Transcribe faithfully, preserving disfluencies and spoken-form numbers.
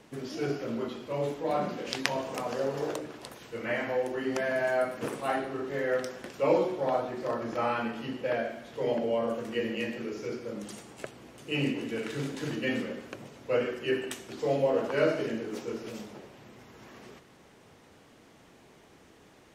The system, which those projects that we talked about earlier, the manhole rehab, the pipe repair, those projects are designed to keep that stormwater from getting into the system anyway, to, to begin with. But if, if the stormwater does get into the system,